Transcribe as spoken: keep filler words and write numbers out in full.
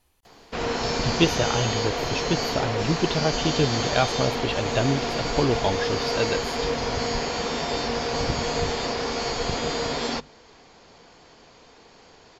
Die bisher eingesetzte Spitze einer Jupiter-Rakete wurde erstmals durch ein Dummy des Apollo-Raumschiffs ersetzt.